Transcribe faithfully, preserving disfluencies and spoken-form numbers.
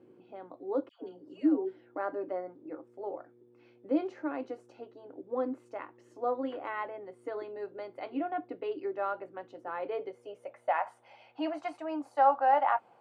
him looking at you rather than your floor. Then try just taking one step. Slowly add in the silly movements, and you don't have to bait your dog as much as I did to see success. He was just doing so good after